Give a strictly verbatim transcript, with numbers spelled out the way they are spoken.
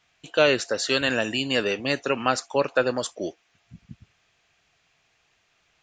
Es la única estación en la línea de metro más corta de Moscú.